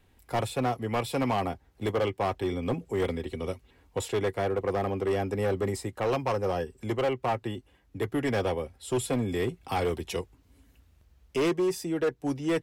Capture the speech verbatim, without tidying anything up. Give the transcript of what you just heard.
കർശന വിമർശനമാണ് ലിബറൽ പാർട്ടിയിൽ നിന്നും ഉയർന്നിരിക്കുന്നത്. ഓസ്ട്രേലിയക്കാരുടെ പ്രധാനമന്ത്രി ആന്റണി അൽബനീസി കള്ളം പറഞ്ഞതായി ലിബറൽ പാർട്ടി ഡെപ്യൂട്ടി നേതാവ് സൂസൻ ലേ ആരോപിച്ചു. എ ബി സിയുടെ പുതിയ